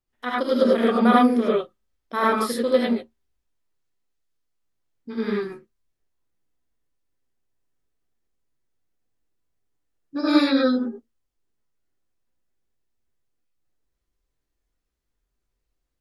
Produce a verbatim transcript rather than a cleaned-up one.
Takut untuk berkembang gitu loh. Paham maksudku kan? Hmm. Hmm.